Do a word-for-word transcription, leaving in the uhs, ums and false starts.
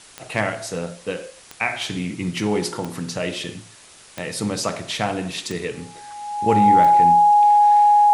a character that actually enjoys confrontation. Uh, it's almost like a challenge to him. What do you reckon?